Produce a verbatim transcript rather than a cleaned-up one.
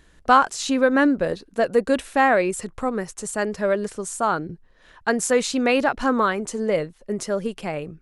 But she remembered that the good fairies had promised to send her a little son, and so she made up her mind to live until he came.